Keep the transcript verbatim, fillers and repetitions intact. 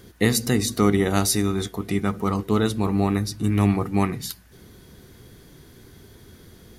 Esta historia ha sido discutida por autores mormones y no mormones.